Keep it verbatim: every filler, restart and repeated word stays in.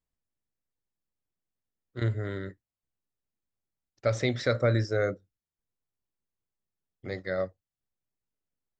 Uhum. Tá sempre se atualizando. Legal.